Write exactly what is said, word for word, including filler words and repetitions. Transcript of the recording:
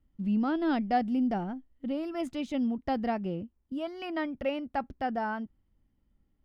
ವಿಮಾನ ಅಡ್ಡಾದ್ಲಿಂದ railway station ಮುಟ್ಟದ್ರಾಗೇ ಎಲ್ಲಿ ನನ್ ಟ್ರೇನ್ ತಪ್ತದ.